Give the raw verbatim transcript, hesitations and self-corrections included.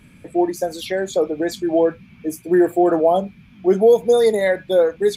forty cents a share, so the risk reward is three or four to one. With Wolf Millionaire, the risk